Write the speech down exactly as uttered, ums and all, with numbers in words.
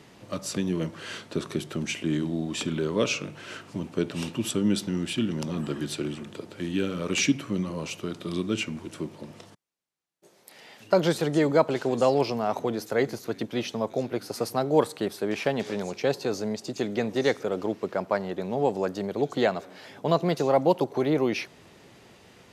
оцениваем, так сказать, в том числе и усилия ваши. Вот, поэтому тут совместными усилиями надо добиться результата. И я рассчитываю на вас, что эта задача будет выполнена. Также Сергею Гапликову доложено о ходе строительства тепличного комплекса «Сосногорский». В совещании принял участие заместитель гендиректора группы компании «Ренова» Владимир Лукьянов. Он отметил работу курирующих